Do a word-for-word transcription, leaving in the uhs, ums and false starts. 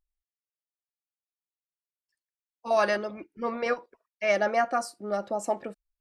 Olha, no, no meu, é, na minha ata- na atuação